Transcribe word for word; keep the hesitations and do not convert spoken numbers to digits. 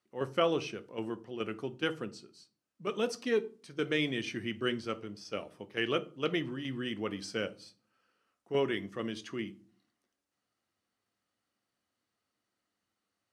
or fellowship over political differences. But let's get to the main issue he brings up himself, okay? Let, let me reread what he says, quoting from his tweet.